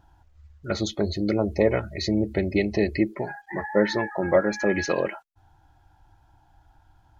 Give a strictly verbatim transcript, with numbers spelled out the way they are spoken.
La suspensión delantera es independiente de tipo MacPherson con barra estabilizadora.